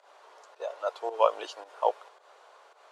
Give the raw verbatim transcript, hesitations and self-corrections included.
der naturräumlichen Haupt